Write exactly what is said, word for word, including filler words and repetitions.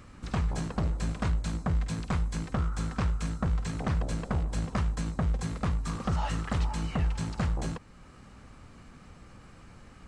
Folgt mir.